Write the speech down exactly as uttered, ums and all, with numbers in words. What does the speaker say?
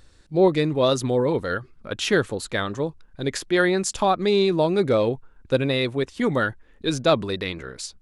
Morgan was, moreover, a cheerful scoundrel, and experience taught me long ago that a knave with humor is doubly dangerous.